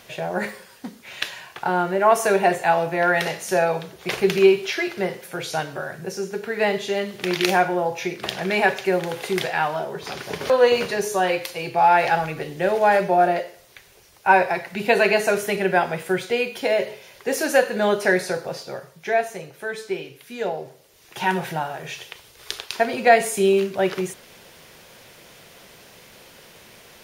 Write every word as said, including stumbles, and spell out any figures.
shower. um, it also has aloe vera in it, so it could be a treatment for sunburn. This is the prevention. Maybe you have a little treatment. I may have to get a little tube of aloe or something. Really just like a buy. I don't even know why I bought it. I, I, because I guess I was thinking about my first aid kit. This was at the military surplus store. Dressing, first aid, field, camouflaged. Haven't you guys seen like these